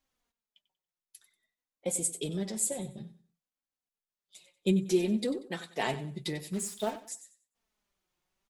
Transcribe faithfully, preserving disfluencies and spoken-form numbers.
Es ist immer dasselbe. Indem du nach deinem Bedürfnis fragst,